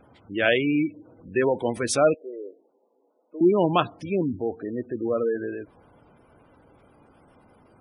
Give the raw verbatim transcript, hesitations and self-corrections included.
Y ahí debo confesar que tuvimos más tiempo que en este lugar de, de,